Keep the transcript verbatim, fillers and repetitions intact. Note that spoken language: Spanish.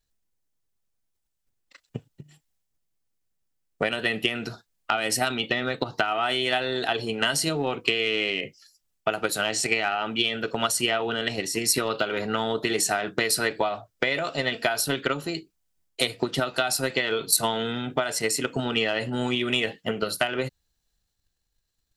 Bueno, te entiendo. A veces a mí también me costaba ir al, al gimnasio porque pues, las personas se quedaban viendo cómo hacía uno el ejercicio o tal vez no utilizaba el peso adecuado. Pero en el caso del CrossFit, he escuchado casos de que son, para así decirlo, comunidades muy unidas. Entonces tal vez